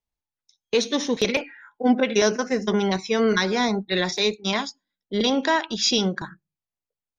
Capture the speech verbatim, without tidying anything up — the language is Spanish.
Esto sugiere un periodo de dominación maya entre las etnias lenca y xinca.